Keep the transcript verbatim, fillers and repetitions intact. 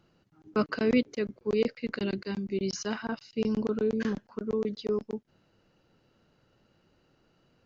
bakaba biteguye kwigaragambiriza hafi y'ingoro y'umukuru w'igihugu